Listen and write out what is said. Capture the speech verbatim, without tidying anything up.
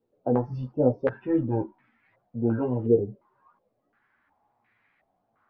a nécessité un cercueil de de long environ.